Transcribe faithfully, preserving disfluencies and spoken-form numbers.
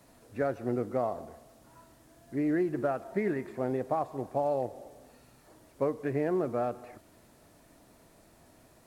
judgment of God. We read about Felix when the Apostle Paul spoke to him about